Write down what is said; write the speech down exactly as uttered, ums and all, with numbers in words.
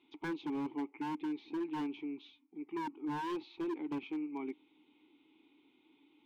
responsible for creating cell junctions include various cell adhesion molecules.